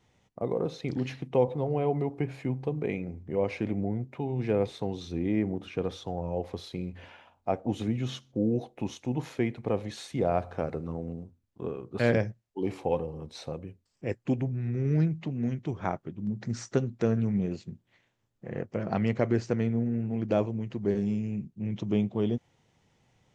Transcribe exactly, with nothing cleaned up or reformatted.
Agora sim, o TikTok não é o meu perfil também. Eu acho ele muito geração Z, muito geração alfa, assim. A- os vídeos curtos, tudo feito pra viciar, cara. Não, ah, assim, É, pulei fora antes, sabe? é tudo muito, muito rápido, muito instantâneo mesmo. É, pra- a minha cabeça também não, não lidava muito bem, muito bem com ele.